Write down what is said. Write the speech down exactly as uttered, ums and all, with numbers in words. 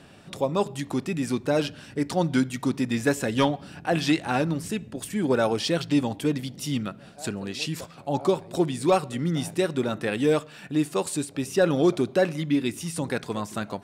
Trois morts du côté des otages et trente-deux du côté des assaillants. Alger a annoncé poursuivre la recherche d'éventuelles victimes. Selon les chiffres encore provisoires du ministère de l'Intérieur, les forces spéciales ont au total libéré six cent quatre-vingt-cinq